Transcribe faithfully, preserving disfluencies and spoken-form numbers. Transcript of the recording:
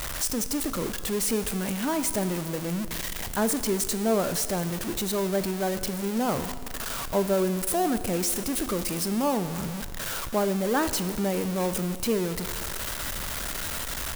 It's as difficult to recede from a high standard of living as it is to lower a standard which is already relatively low, although in the former case the difficulty is a moral one, while in the latter it may involve a material difficulty.